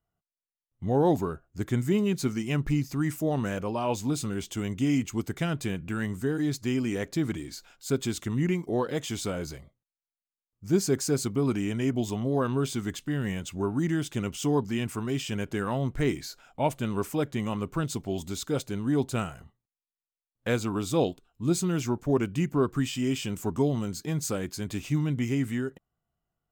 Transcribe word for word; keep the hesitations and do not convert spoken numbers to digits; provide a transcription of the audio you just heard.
Moreover, the convenience of the M P three format allows listeners to engage with the content during various daily activities, such as commuting or exercising. This accessibility enables a more immersive experience where readers can absorb the information at their own pace, often reflecting on the principles discussed in real time. As a result, listeners report a deeper appreciation for Goleman's insights into human behavior